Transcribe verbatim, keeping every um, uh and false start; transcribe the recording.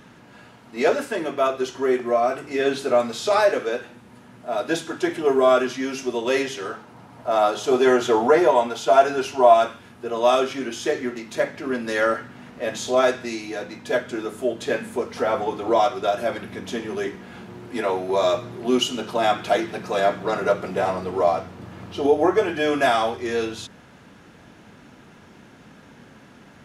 The other thing about this grade rod is that on the side of it, uh, this particular rod is used with a laser. Uh, so there's a rail on the side of this rod that allows you to set your detector in there and slide the uh, detector the full ten foot travel of the rod without having to continually, you know, uh, loosen the clamp, tighten the clamp, run it up and down on the rod. So what we're going to do now is